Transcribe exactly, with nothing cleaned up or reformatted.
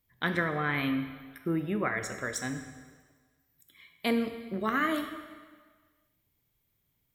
underlying who you are as a person, and why